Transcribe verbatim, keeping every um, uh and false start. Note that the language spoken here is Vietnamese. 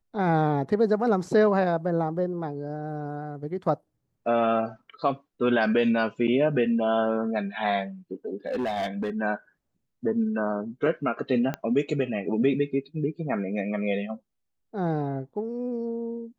À, thế bây giờ vẫn làm sale hay là bên làm bên mảng ờ, về kỹ thuật? Ờ, Không, tôi làm bên ờ, phía bên ờ, ngành hàng, thì cụ thể là bên ờ, bên ờ, trade marketing đó. Ông biết cái bên này, ông biết biết cái biết cái ngành này ngành, ngành nghề này không? À, cũng